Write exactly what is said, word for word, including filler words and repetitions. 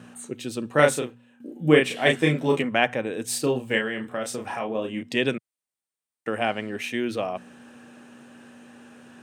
which is impressive. Which I think, looking back at it, it's still very impressive how well you did in after having your shoes off.